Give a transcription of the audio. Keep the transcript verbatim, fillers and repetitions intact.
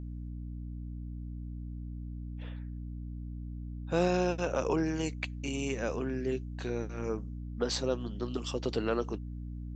آه، اقول لك ايه اقول لك آه، مثلا من ضمن الخطط اللي انا كنت